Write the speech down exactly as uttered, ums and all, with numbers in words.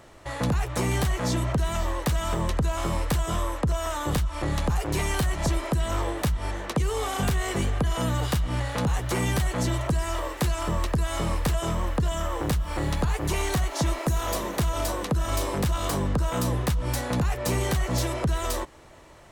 I can't let you go, go, go, go, go. I can't let you go. You already know. I can't let you go, go, go, go, go. I can't let you go, go, go, go, go. I can't let you go.